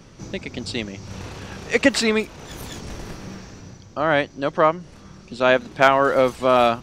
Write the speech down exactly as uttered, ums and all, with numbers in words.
I think it can see me. It can see me! Alright, no problem. Because I have the power of uh,